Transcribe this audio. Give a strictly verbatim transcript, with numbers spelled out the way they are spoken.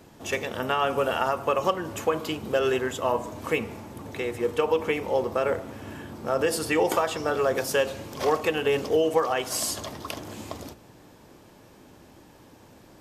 chicken, and now I'm going to have about one hundred twenty milliliters of cream. Okay, if you have double cream, all the better. Now this is the old-fashioned method, like I said, working it in over ice.